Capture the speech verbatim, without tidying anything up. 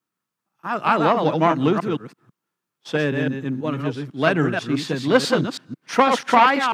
I, I love what Martin Luther said in, in one of his letters. He said, listen, trust Christ